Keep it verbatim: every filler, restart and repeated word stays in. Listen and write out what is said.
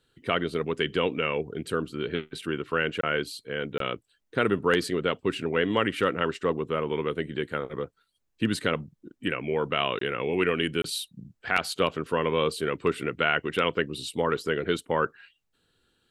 cognizant of what they don't know in terms of the history of the franchise and uh, kind of embracing without pushing away. Marty Schottenheimer struggled with that a little bit. I think he did kind of a, he was kind of, you know, more about, you know, well, we don't need this past stuff in front of us, you know, pushing it back, which I don't think was the smartest thing on his part.